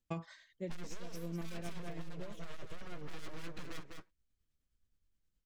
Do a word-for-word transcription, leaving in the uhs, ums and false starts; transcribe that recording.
registrato con una vera band.